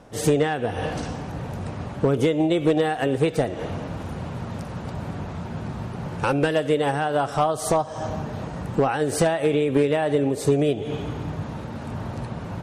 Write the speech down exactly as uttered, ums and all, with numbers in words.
اجتنابها وجنبنا الفتن عن بلدنا هذا خاصة وعن سائر بلاد المسلمين.